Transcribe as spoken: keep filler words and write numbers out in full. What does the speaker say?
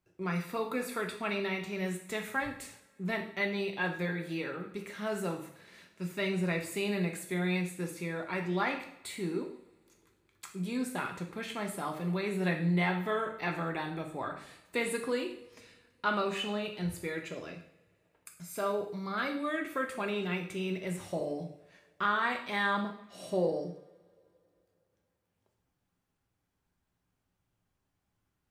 my focus for twenty nineteen is different than any other year because of the things that I've seen and experienced this year. I'd like to use that to push myself in ways that I've never, ever done before, physically, emotionally, and spiritually. So my word for twenty nineteen is whole. I am whole.